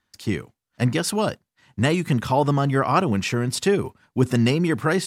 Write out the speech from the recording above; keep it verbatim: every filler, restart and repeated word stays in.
Q. And guess what? Now you can call them on your auto insurance too with the Name Your Price